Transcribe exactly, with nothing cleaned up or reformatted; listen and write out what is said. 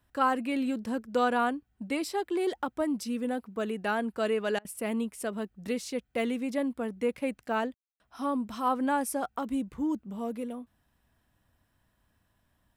कारगिल युद्धक दौरान देशक लेल अपन जीवनक बलिदान करयवला सैनिकसभक दृश्य टेलीविजन पर देखैत काल हम भावनासँ अभिभूत भऽ गेलहुँ।